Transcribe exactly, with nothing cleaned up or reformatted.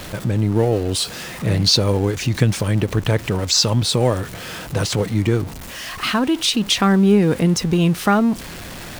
many roles. And so if you can find a protector of some sort, that's what you do. How did she charm you into being from